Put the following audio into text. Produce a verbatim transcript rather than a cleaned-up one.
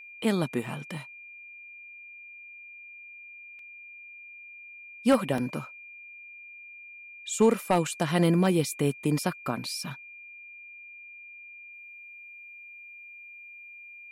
Ella Pyhältö. Johdanto. Surffausta hänen majesteettinsa kanssa.